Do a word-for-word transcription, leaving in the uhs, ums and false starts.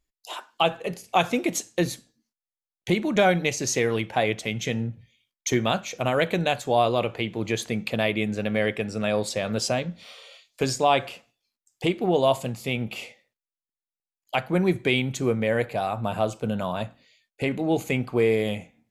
I it's, I think it's as people don't necessarily pay attention too much, and I reckon that's why a lot of people just think Canadians and Americans and they all sound the same. Because like people will often think, like when we've been to America, my husband and I, people will think we're